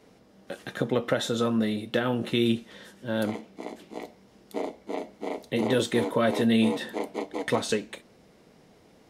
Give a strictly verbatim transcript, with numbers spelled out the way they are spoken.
a couple of presses on the down key, um, it does give quite a neat classic